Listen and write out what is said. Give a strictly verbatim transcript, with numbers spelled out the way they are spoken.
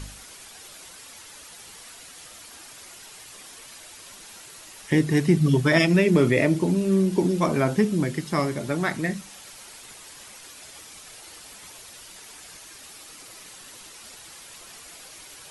Thế thế thì hợp với em đấy, bởi vì em cũng cũng gọi là thích mấy cái trò cảm giác mạnh đấy.